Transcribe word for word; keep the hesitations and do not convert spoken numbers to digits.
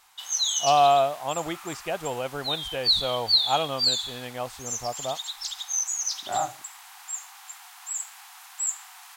Uh, on a weekly schedule every Wednesday. So I don't know, Mitch, anything else you want to talk about? Nah.